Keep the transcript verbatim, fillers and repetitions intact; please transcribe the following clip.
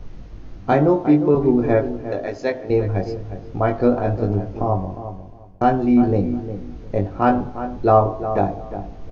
I know people who have the exact name as Michael Anthony Palmer, Tan Lee Leng, and Han Lao Dai.